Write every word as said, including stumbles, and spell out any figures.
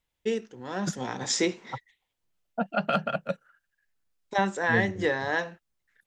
Itu mas, mana sih? Sans Iya, aja.